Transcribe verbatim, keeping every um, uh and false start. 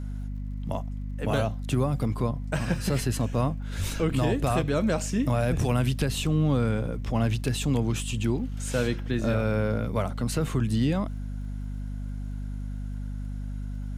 Bon, eh voilà, ben... tu vois, comme quoi. Ça, c'est sympa. Ok, non, pas... très bien, merci. Ouais, pour l'invitation, euh, pour l'invitation dans vos studios. C'est avec plaisir. Euh, voilà, comme ça, faut le dire.